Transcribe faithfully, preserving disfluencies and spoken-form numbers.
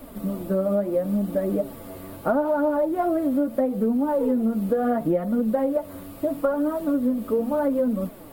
ну да я, ну да я. А я лежу та й думаю, ну да я, ну да я, що погано жінку маю, ну